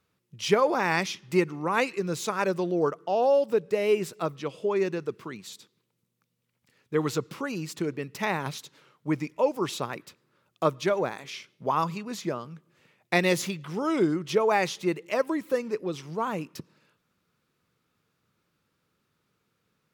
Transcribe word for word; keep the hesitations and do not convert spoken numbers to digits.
Joash did right in the sight of the Lord all the days of Jehoiada the priest. There was a priest who had been tasked with the oversight of Joash while he was young. And as he grew, Joash did everything that was right